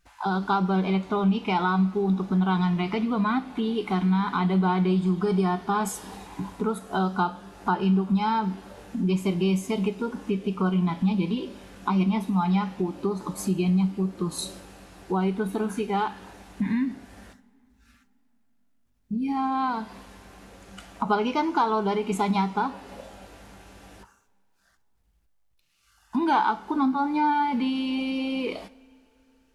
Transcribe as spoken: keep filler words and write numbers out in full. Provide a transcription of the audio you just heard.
uh, kabel elektronik kayak lampu untuk penerangan mereka juga mati karena ada badai juga di atas. Terus uh, kapal induknya geser-geser gitu ke titik koordinatnya, jadi akhirnya semuanya putus, oksigennya putus. Wah, itu seru sih, Kak. Iya. Apalagi kan kalau dari kisah nyata. Enggak, aku nontonnya di